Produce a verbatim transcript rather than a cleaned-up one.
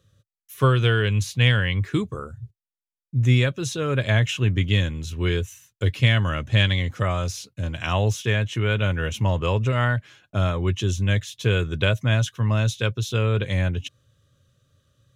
further ensnaring Cooper. The episode actually begins with a camera panning across an owl statuette under a small bell jar, uh, which is next to the death mask from last episode, and a